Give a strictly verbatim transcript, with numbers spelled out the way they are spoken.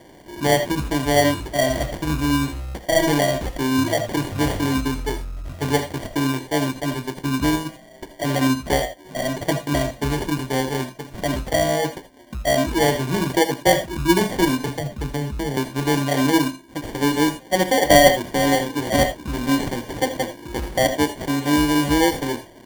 May I please present uh, S P V's Emulet, the S P traditionally would project the screen at thirty percent of the T V, and then get um, twenty minutes position to the percent pairs. Um, yeah, the views get the best, literally the best of those pairs within their league. Absolutely. And a bit of uh, the, uh, the, uh, the, the, the, the, the, the, the, the,